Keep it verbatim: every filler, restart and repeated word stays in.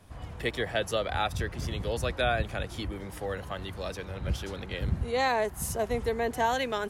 pick your heads up after conceding goals like that and kind of keep moving forward and find the equalizer and then eventually win the game? Yeah, it's I think their mentality mon-